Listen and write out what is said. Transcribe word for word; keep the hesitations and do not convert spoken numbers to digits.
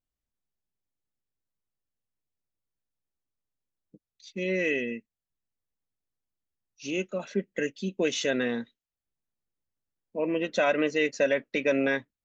छे, ये काफी ट्रिकी क्वेश्चन है और मुझे चार में से एक सेलेक्ट ही करना है।